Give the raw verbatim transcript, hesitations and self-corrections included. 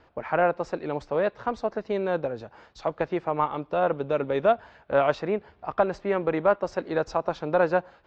والحرارة تصل إلى مستويات خمسة وثلاثين درجة. سحب كثيفة مع أمطار بالدار البيضاء عشرين، أقل نسبيا بالرباط تصل إلى تسعة عشر درجة.